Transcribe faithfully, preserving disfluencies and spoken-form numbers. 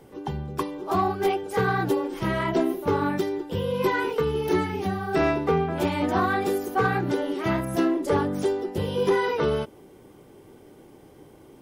Old MacDonald had a farm, E I E I O. And on his farm he had some ducks, E I E I O.